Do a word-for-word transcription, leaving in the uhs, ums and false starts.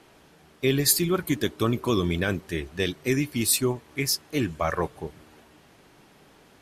El estilo arquitectónico dominante del edificio es el barroco.